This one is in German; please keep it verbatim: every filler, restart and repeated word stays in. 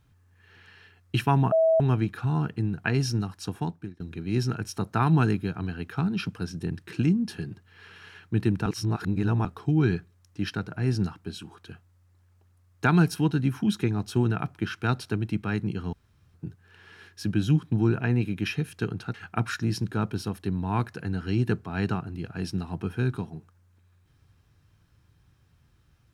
Ich war mal als junger Vikar in Eisenach zur Fortbildung gewesen, als der damalige amerikanische Präsident Clinton mit dem damaligen Angela Merkel die Stadt Eisenach besuchte. Damals wurde die Fußgängerzone abgesperrt, damit die beiden ihre Ruhe hatten. Sie besuchten wohl einige Geschäfte und hatten. Abschließend gab es auf dem Markt eine Rede beider an die Eisenacher Bevölkerung.